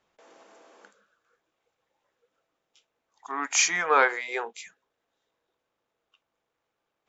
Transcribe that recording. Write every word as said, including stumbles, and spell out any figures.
включи новинки